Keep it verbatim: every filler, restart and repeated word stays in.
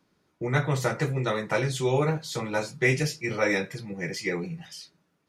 Una constante fundamental en su obra son las bellas y radiantes mujeres y heroínas.